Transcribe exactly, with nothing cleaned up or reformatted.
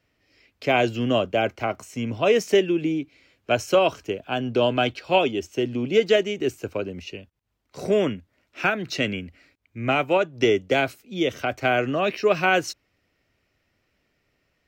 که از اونا در تقسیم‌های سلولی و ساخت اندامک‌های سلولی جدید استفاده میشه. خون همچنین مواد دفعی خطرناک رو حذف